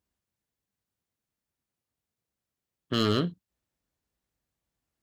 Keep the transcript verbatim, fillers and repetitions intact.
Hı.